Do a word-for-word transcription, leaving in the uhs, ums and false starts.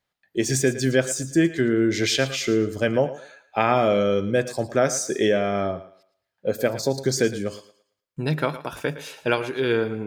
Et c'est cette diversité que je cherche vraiment à euh, mettre en place et à, à faire en sorte que ça dure. D'accord, parfait. Alors, je, euh,